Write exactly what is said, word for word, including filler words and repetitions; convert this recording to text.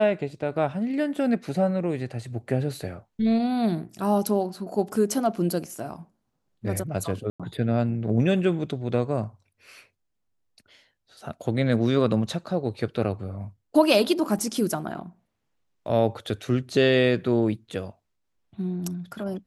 에 계시다가 한 일 년 전에 부산으로 이제 다시 복귀하셨어요. 음, 아, 저, 저, 그, 그 채널 본 적 있어요. 네, 맞아, 맞아요. 맞아. 저 그 채널 한 오 년 전부터 보다가 사- 거기는 우유가 너무 착하고 귀엽더라고요. 거기 애기도 같이 키우잖아요. 어, 그쵸. 둘째도 있죠. 음, 그러니까.